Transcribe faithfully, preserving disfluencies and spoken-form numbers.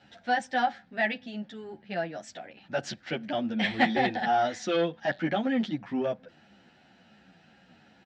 First off, very keen to hear your story. That's a trip down the memory lane. Uh, so I predominantly grew up